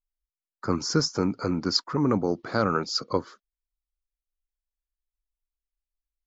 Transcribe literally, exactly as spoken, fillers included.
Consistent and discriminable patterns of